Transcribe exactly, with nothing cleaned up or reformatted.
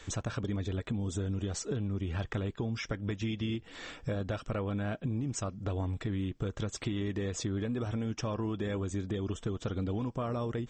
ساته خبري مجله کې موزه نوریاس نوري هر کله کوم شپږ بجې دي د خبرونه نیم ساعت دوام کوي. په ترڅ کې د سویډن د بهرنیو چارو د وزیر د ورسته څرګندونو په اړه اوري